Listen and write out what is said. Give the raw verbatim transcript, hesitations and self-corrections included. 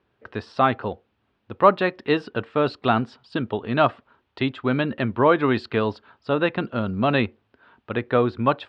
this cycle. The project is, at first glance, simple enough. Teach women embroidery skills so they can earn money. But it goes much